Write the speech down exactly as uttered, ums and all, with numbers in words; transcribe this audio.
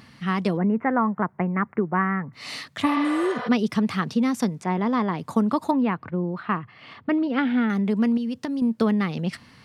นะคะเดี๋ยววันนี้จะลองกลับไปนับดูบ้างคราวนี้มาอีกคำถามที่น่าสนใจและหลายๆคนก็คงอยากรู้ค่ะมันมีอาหารหรือมันมีวิตามินตัวไหนไหมคะ